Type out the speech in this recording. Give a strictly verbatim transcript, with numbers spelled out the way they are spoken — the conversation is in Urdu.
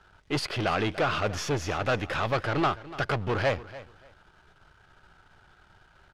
اس کھلاڑی کا حد سے زیادہ دکھاوا کرنا تکبر ہے۔